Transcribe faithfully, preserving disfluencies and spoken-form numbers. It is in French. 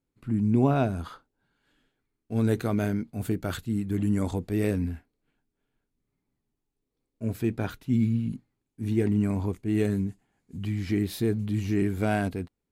plus noir, on est quand même, on fait partie de l'Union européenne. On fait partie, via l'Union européenne, du G sept, du G vingt.